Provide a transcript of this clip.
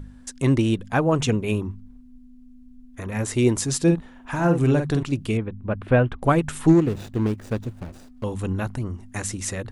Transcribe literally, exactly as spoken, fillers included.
Indeed, I want your name." And as he insisted, Hal reluctantly gave it, but felt quite foolish to make such a fuss over nothing, as he said.